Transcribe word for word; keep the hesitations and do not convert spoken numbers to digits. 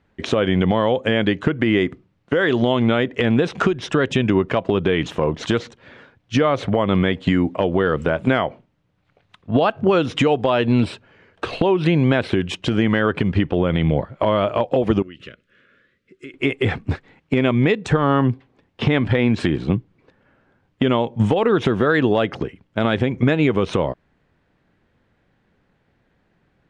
exciting tomorrow, and it could be a very long night, and this could stretch into a couple of days, folks. Just, just want to make you aware of that. Now, what was Joe Biden's closing message to the American people anymore uh, over the weekend? In a midterm campaign season, you know, voters are very likely, and I think many of us are,